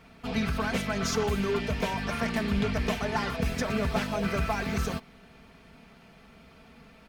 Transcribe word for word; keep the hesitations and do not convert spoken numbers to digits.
Be France, find so notable, a second notable alive. Turn your back on the values of